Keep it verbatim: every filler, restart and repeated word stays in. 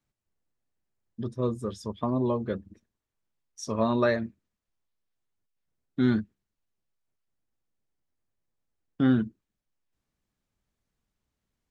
بتهزر، سبحان الله بجد. سبحان الله يعني. امم. امم.